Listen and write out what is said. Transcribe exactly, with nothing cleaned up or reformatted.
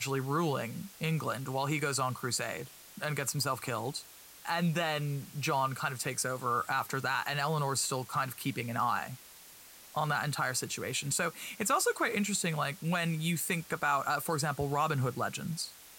actually ruling England while he goes on crusade and gets himself killed. And then John kind of takes over after that, and Eleanor's still kind of keeping an eye on that entire situation. So it's also quite interesting, like, when you think about, uh, for example, Robin Hood legends,